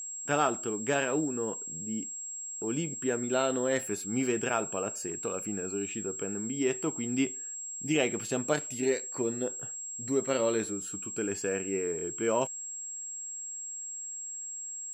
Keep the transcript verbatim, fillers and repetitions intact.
Tra l'altro gara uno di Olimpia Milano Efes mi vedrà al palazzetto, alla fine sono riuscito a prendere un biglietto, quindi direi che possiamo partire con due parole su, su tutte le serie playoff.